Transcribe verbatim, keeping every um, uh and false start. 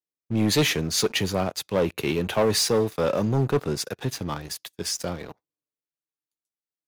Musicians such as Art Blakey and Horace Silver among others epitomised this style.